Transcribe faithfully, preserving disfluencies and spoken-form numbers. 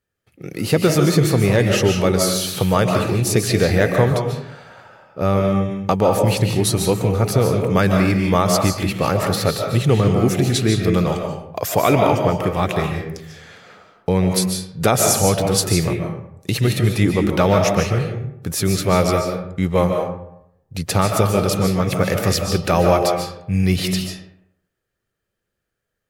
Ich habe das so ein bisschen von mir hergeschoben, weil es vermeintlich unsexy daherkommt, ähm, aber auf mich eine große Wirkung hatte und mein Leben maßgeblich beeinflusst hat. Nicht nur mein berufliches Leben, sondern auch vor allem auch mein Privatleben. Und das ist heute das Thema. Ich möchte mit dir über Bedauern sprechen, beziehungsweise über die Tatsache, dass man manchmal etwas bedauert, nicht.